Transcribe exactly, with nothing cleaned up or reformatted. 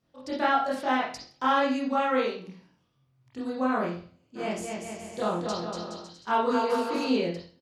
About the fact, are you worrying? Do we worry? Yes. yes. yes. Don't. Don't. Are we afraid?